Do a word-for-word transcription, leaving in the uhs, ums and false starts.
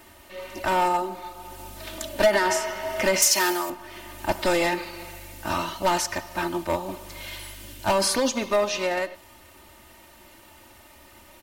pre nás, kresťanov, a to je láska k Pánu Bohu. Služby Božie